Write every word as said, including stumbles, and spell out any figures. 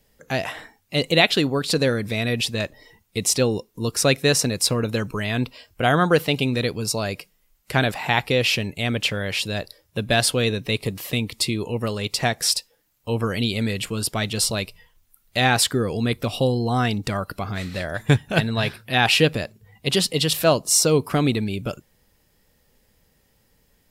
I, it actually works to their advantage that it still looks like this and it's sort of their brand. But I remember thinking that it was like kind of hackish and amateurish, that the best way that they could think to overlay text over any image was by just like, ah, screw it, we'll make the whole line dark behind there and like, ah, ship it. It just, it just felt so crummy to me, but